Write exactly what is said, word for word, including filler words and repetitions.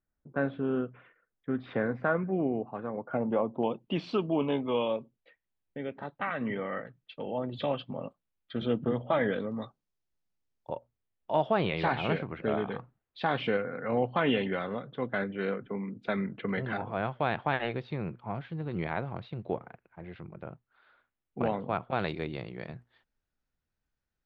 但是就前三部好像我看的比较多，第四部那个那个他大女儿，我忘记叫什么了，就是不是换人了吗？哦哦，换演员了是夏雪，不是对对对，啊？夏雪，然后换演员了，就感觉就再就没看嗯，了，好像换换一个姓，好像是那个女孩子，好像姓管还是什么的，换忘了。换换了一个演员。